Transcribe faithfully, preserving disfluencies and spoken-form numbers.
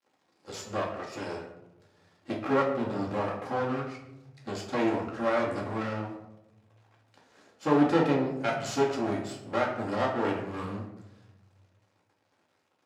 That's what the doctor said. He crept into the dark corners. His tail dragged the ground. So we took him after six weeks back to the operating room.